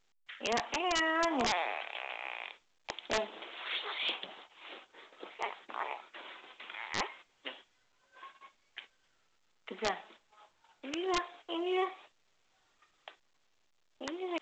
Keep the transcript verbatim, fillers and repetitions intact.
Ya, Eyang. Ya. Bisa. Inilah, inilah. Inilah.